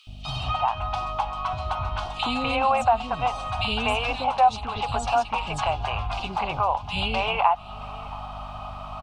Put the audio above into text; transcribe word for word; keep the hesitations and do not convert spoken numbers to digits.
비오의 방송은 매일 새벽 두 시부터 세 시까지 그리고 매일 아침